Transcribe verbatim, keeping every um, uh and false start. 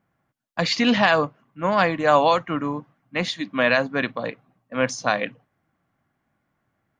I still have no idea what to do next with my Raspberry Pi, Emmett sighed.